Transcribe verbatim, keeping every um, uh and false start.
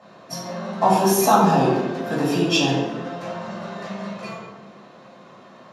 offers some hope for the future.